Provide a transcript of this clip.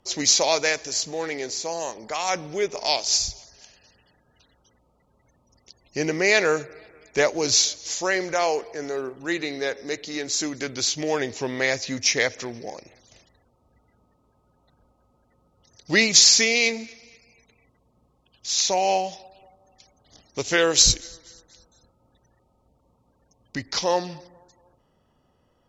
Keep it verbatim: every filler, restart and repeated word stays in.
We saw that this morning in song. God with us. In a manner that was framed out in the reading that Mickey and Sue did this morning from Matthew chapter one. We've seen Saul, the Pharisee, become